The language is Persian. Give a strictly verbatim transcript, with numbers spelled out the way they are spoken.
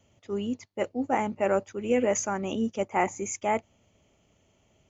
توییت به او و امپراتوری رسانه‌ای که تأسیس کرد